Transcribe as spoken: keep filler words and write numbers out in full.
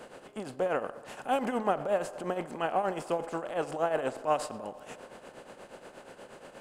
is better. I'm doing my best to make my Arnie software as light as possible.